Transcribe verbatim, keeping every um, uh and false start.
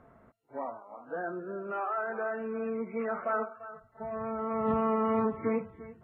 وعدا عليه حقا في